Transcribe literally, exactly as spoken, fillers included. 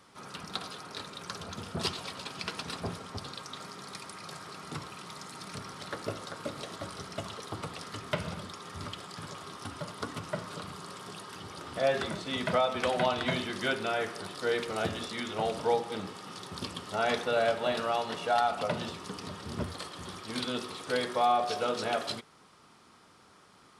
As you can see, you probably don't want to use your good knife for scraping. I just use an old broken knife that I have laying around the shop. I'm just using it to scrape off. It doesn't have to be